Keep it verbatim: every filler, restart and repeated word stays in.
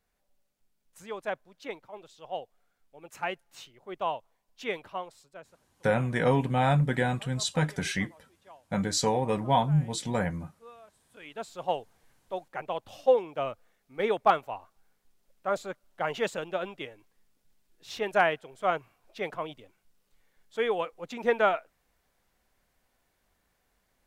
只有在不健康的时候，我们才体会到健康实在是。Then the old man began to inspect the sheep, and they saw that one was lame. 喝水的时候都感到痛的没有办法，但是感谢神的恩典，现在总算健康一点。所以我我今天的。